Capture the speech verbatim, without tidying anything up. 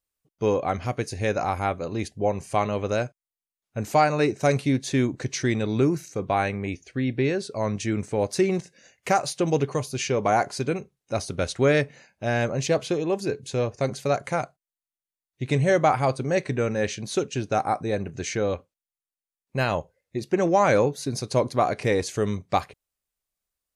but I'm happy to hear that I have at least one fan over there. And finally, thank you to Katrina Luth for buying me three beers on June fourteenth. Kat stumbled across the show by accident. That's the best way. Um, and she absolutely loves it. So thanks for that, Kat. You can hear about how to make a donation such as that at the end of the show. Now, it's been a while since I talked about a case from back